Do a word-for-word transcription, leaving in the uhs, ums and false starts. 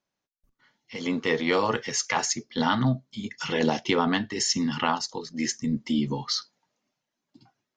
El interior es casi plano y relativamente sin rasgos distintivos.